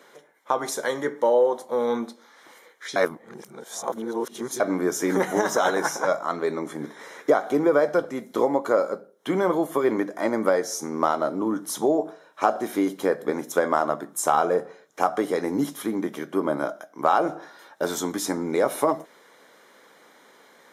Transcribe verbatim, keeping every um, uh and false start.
habe ich es eingebaut und Ein, haben wir sehen, wo es alles äh, Anwendung findet. Ja, gehen wir weiter. Die Dromoka Dünenruferin mit einem weißen Mana null zwei hat die Fähigkeit, wenn ich zwei Mana bezahle, tappe ich eine nicht fliegende Kreatur meiner Wahl. Also so ein bisschen ein Nerver.